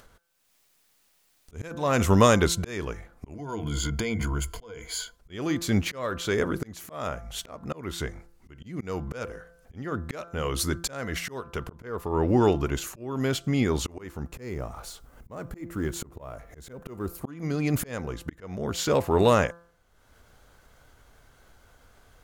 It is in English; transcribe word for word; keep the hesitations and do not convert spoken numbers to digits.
The headlines remind us daily, the world is a dangerous place. The elites in charge say everything's fine, stop noticing, but you know better. And your gut knows that time is short to prepare for a world that is four missed meals away from chaos. My Patriot Supply has helped over three million families become more self-reliant.